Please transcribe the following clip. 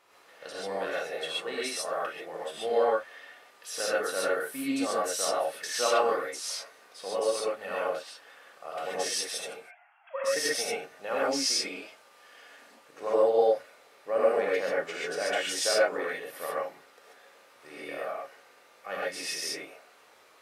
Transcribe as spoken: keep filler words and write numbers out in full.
As more methane is released, the Arctic warms more, et cetera, et cetera. It feeds on itself, accelerates. So let's look now at uh, twenty sixteen. twenty sixteen, now we see the global runaway temperature is actually separated from the uh, I P C C.